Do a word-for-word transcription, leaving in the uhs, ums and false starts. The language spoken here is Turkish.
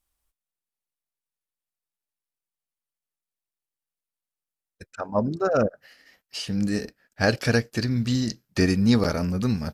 E, tamam da şimdi her karakterin bir derinliği var, anladın mı?